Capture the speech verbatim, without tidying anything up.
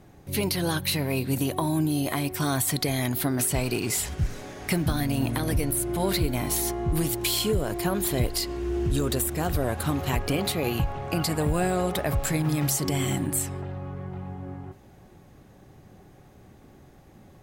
Finter luxury with the all-new A-Class sedan from Mercedes. Combining elegant sportiness with pure comfort, you'll discover a compact entry into the world of premium sedans.